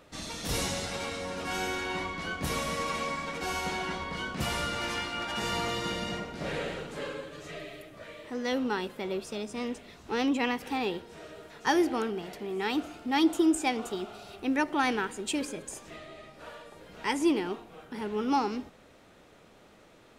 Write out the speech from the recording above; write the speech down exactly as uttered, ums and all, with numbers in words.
Hello, my fellow citizens. I'm John F. Kennedy. I was born May twenty-ninth, nineteen seventeen, in Brookline, Massachusetts. As you know, I had one mom